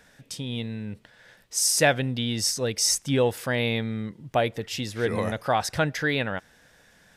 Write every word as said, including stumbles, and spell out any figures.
nineteen seventies like steel frame bike that she's ridden sure. across country and around.